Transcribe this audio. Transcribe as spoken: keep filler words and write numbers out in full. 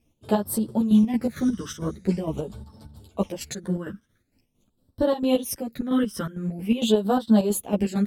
aplikacji Unijnego Funduszu Odbudowy. Oto szczegóły. Premier Scott Morrison mówi, że ważne jest, aby rząd